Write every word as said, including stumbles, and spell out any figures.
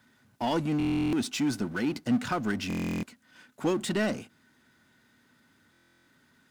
All you need to do is choose the rate and coverage you like. Quote today.